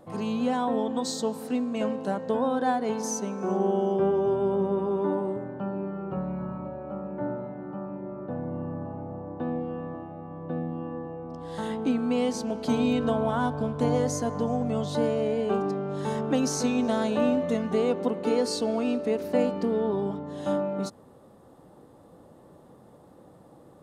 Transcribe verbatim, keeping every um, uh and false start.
alegria ou no sofrimento adorarei, Senhor. E mesmo que não aconteça do meu jeito, me ensina a entender porque sou imperfeito.